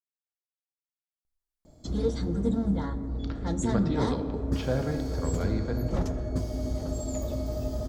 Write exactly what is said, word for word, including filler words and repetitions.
Il mattino dopo, Cherry trova Haven.